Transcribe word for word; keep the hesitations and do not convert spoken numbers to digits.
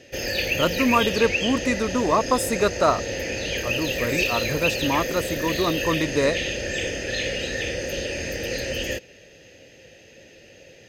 ರದ್ದು ಮಾಡಿದ್ರೆ ಪೂರ್ತಿ ದುಡ್ಡು ವಾಪಸ್ ಸಿಗತ್ತಾ? ಅದು ಬರೀ ಅರ್ಧದಷ್ಟು ಮಾತ್ರ ಸಿಗೋದು ಅನ್ಕೊಂಡಿದ್ದೆ.